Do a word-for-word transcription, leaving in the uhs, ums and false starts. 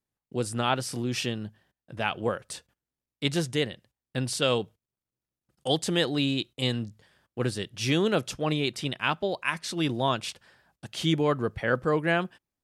was not a solution that worked. It just didn't. And so ultimately in, what is it, June of twenty eighteen, Apple actually launched a keyboard repair program